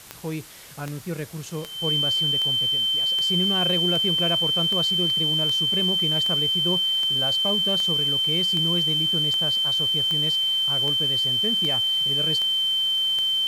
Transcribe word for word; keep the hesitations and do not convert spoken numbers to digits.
Rajoy anunció recurso por invasión de competencias. Sin una regulación clara, por tanto, ha sido el Tribunal Supremo quien ha establecido las pautas sobre lo que es y no es delito en estas asociaciones a golpe de sentencia. El